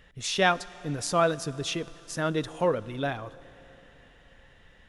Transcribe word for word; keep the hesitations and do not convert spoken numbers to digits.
His shout in the silence of the ship sounded horribly loud.